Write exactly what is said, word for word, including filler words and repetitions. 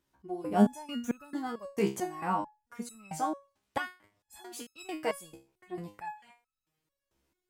뭐 연장이 불가능한 것도 있잖아요. 그 중에서 딱 삼십일 일까지, 그러니까